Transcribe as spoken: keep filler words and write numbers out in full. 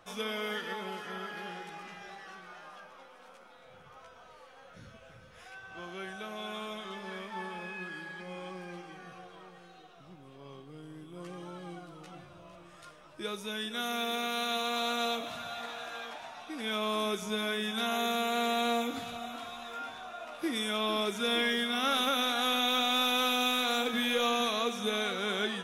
يا زينب يا زينب يا زينب يا زينب